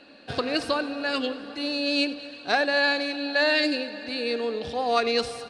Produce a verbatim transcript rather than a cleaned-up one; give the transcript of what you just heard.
مخلصا له الدين ألا لله الدين الخالص